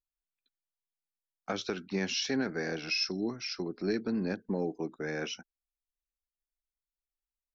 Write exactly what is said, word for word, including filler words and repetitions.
As der gjin sinne wêze soe, soe it libben net mooglik wêze.